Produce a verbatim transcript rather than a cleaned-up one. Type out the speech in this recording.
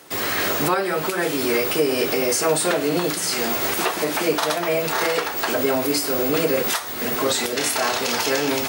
Voglio ancora dire che eh, siamo solo all'inizio, perché chiaramente l'abbiamo visto venire nel corso dell'estate, ma chiaramente